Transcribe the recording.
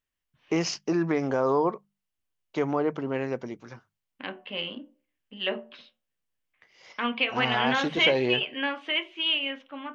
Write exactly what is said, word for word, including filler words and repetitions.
Es el Vengador que muere primero en la película. Ok, Loki. Aunque bueno, Ah, no sí te sé sabía. si, no sé si es como